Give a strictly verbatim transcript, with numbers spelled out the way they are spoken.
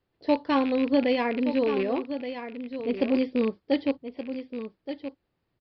tok kalmanıza da yardımcı tok oluyor. Da yardımcı oluyor. Metabolizmanızı da çok metabolizmanızı da çok